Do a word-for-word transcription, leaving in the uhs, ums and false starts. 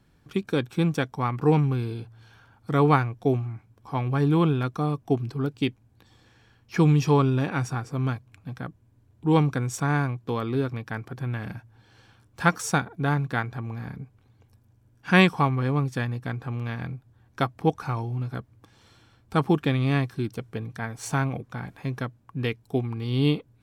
ที่เกิดขึ้นจากความร่วมมือระหว่างกลุ่มของวัยรุ่นแล้วก็กลุ่มธุรกิจชุมชนและอาสาสมัครนะครับร่วมกันสร้างตัวเลือกในการพัฒนาทักษะด้านการทำงานให้ความไว้วางใจในการทำงานกับพวกเขานะครับถ้าพูดกันง่ายๆคือจะเป็นการสร้างโอกาสให้กับเด็กกลุ่มนี้